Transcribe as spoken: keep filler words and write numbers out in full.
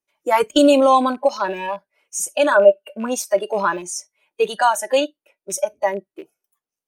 ja et inimloom on kohaneja, siis enamik mõistagi kohanes, tegi kaasa kõik, mis ette anti.